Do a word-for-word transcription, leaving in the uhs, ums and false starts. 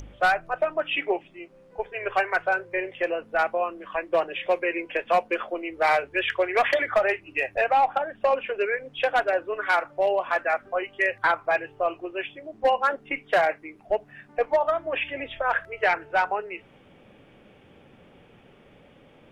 بعد مثلا ما چی گفتیم؟ گفتیم میخوایم مثلا بریم کلاس زبان، میخوایم دانشگاه بریم، کتاب بخونیم، ورزش کنیم و خیلی کارهای دیگه. و آخر سال شده ببینید چقدر از اون حرفا و هدفهایی که اول سال گذاشتیم و واقعا تیک کردیم. خب واقعا مشکل هیچ وقت میگم زمان نیست.